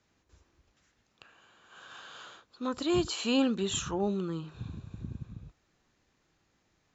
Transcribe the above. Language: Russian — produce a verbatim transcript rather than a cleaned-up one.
смотреть фильм бесшумный